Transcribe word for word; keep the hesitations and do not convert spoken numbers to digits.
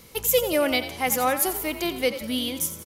Mixing unit has also fitted with wheels